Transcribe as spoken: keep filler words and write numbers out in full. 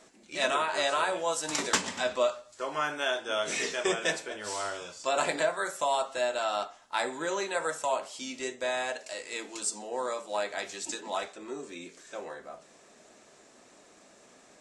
And I and I wasn't either. I, but don't mind that, Doug. Take that button and spin your wireless. But I never thought that. Uh, I really never thought he did bad. It was more of like I just didn't like the movie. Don't worry about it.